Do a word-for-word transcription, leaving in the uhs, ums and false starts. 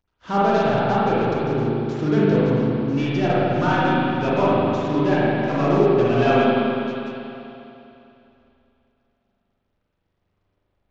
Habasha, Afirka ta Kudu, Sudan ta Kudu, Nijar, Mali, Gabon, Sudan, Kamaru da Malawi.